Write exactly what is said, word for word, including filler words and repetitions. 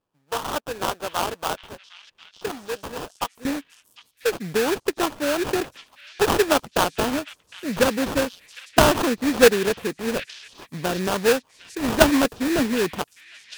بہت ناگوار بات ہے کہ مجھے اپنے دوست کا فون صرف اس وقت آتا ہے جب اسے پیسوں کی ضرورت ہوتی ہے، ورنہ وہ زحمت ہی نہیں اٹھا